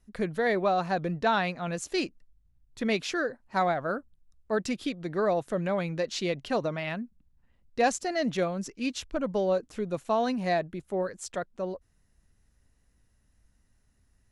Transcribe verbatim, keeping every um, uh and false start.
could very well have been dying on his feet. To make sure, however, or to keep the girl from knowing that she had killed a man, Destin and Jones each put a bullet through the falling head before it struck the